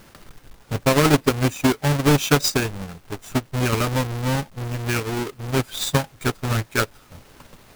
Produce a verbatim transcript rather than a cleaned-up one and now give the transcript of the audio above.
La parole est à Monsieur André Chassaigne, pour soutenir l'amendement numéro neuf cent quatre-vingt-quatre.